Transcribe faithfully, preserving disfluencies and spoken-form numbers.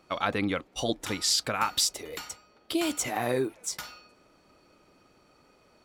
adding your paltry scraps to it. Get out.